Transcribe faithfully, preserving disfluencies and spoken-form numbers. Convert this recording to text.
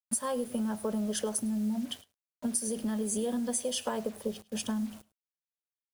Zeigefinger vor den geschlossenen Mund, um zu signalisieren, dass hier Schweigepflicht bestand.